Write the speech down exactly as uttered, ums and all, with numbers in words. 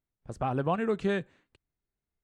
پس پهلوانی رو که